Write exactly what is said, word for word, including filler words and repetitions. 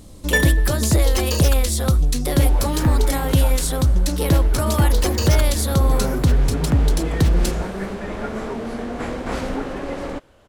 Qué rico se ve eso, te ves como travieso. Quiero probar tu beso.